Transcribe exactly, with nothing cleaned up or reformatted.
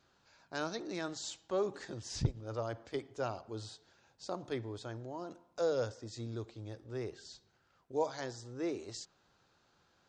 And I think the unspoken thing that I picked up was some people were saying, why on earth is he looking at this? What has this